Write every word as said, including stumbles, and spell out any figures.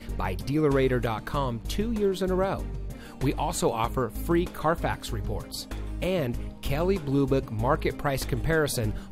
by Dealer Rater dot com two years in a row. We also offer free Carfax reports and Kelley Blue Book market price comparison